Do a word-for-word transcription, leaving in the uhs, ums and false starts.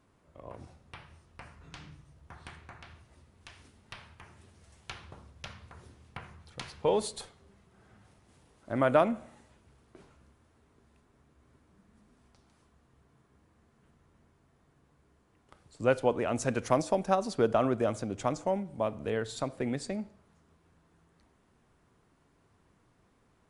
Um, transposed. Am I done? So that's what the uncentered transform tells us. We're done with the uncentered transform, but there's something missing.